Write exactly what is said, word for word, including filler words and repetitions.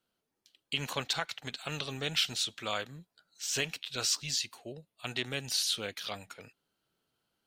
In Kontakt mit anderen Menschen zu bleiben, senkt das Risiko, an Demenz zu erkranken.